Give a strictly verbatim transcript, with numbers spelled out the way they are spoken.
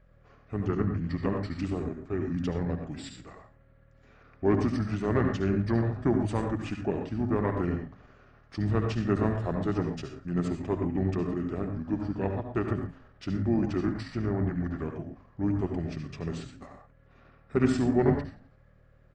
현재는 민주당 주지사로 회의장을 맡고 있습니다. 월츠 주지사는 재임 중 학교 무상급식과 기후변화 대응, 중산층 대상 감세정책, 미네소타 노동자들에 대한 유급휴가 확대 등 진보 의제를 추진해온 인물이라고 로이터 통신은 전했습니다. 해리스 후보는